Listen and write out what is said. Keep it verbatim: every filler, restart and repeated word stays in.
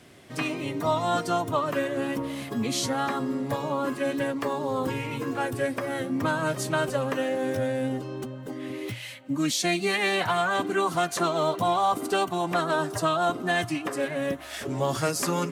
ما دوباره میشم ما دل ما اینقدر همت نداره گوشه ابرو حتی آفتاب و مهتاب ندیده ماه از اون